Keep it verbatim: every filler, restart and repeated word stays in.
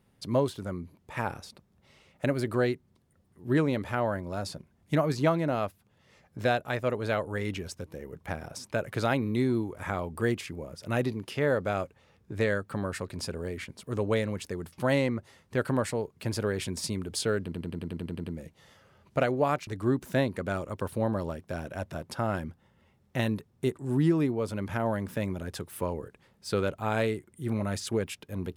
Most of them passed. And it was a great, really empowering lesson. You know, I was young enough that I thought it was outrageous that they would pass, that because I knew how great she was, and I didn't care about their commercial considerations or the way in which they would frame their commercial considerations seemed absurd to me. But I watched the group think about a performer like that at that time, and it really was an empowering thing that I took forward, so that I, even when I switched and